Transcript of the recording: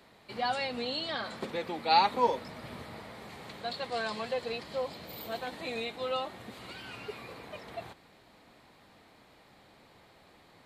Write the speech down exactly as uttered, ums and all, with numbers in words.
Llave mía. ¿De tu carro? Date por el amor de Cristo. No es tan ridículo.